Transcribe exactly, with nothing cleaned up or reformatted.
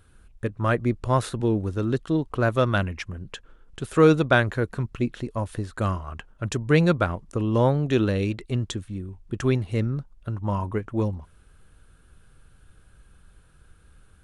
It might be possible, with a little clever management, to throw the banker completely off his guard, and to bring about the long-delayed interview between him and Margaret Wilmot.